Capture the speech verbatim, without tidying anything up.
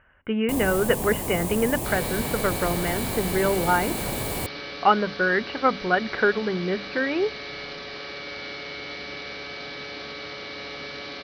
Do you know that we're standing in the presence of a romance in real life? On the verge of a blood-curdling mystery?